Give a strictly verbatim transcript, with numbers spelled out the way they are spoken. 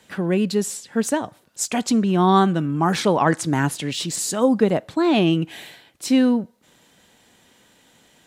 courageous herself, stretching beyond the martial arts masters she's so good at playing to